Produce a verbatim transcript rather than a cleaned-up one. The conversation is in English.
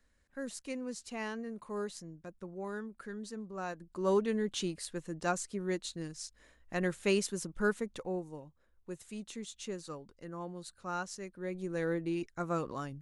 Her skin was tanned and coarsened, but the warm crimson blood glowed in her cheeks with a dusky richness, and her face was a perfect oval, with features chiseled in almost classic regularity of outline.